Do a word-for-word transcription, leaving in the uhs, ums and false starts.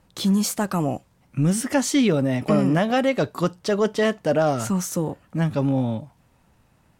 気にしたかも。難しいよねこの流れがごっちゃごちゃやったら、うん、そうそうなんかも